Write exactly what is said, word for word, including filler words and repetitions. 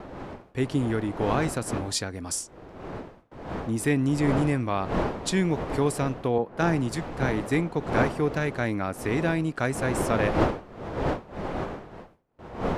北京よりご挨拶申し上げます。にせんにじゅうにねんは中国共産党だいにじゅっかい全国代表大会が盛大に開催され、